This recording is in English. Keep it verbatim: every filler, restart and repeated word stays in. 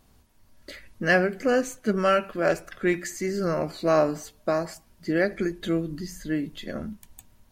Nevertheless, the Marquest Creek seasonal flows pass directly through this region.